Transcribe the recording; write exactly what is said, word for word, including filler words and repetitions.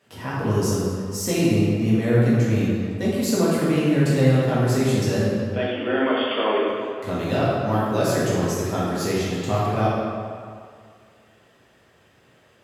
Capitalism, saving the American dream. Thank you so much for being here today on Conversations, Ed. Thank you very much, Charlie. Coming up, Mark Lesser joins the conversation to talk about